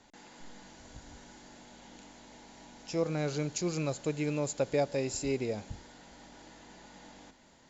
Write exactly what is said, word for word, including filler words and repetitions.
черная жемчужина сто девяносто пятая серия